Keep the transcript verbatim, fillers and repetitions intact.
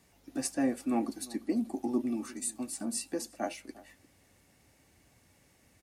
И, поставив ногу на ступеньку, улыбнувшись, он сам себя спрашивает: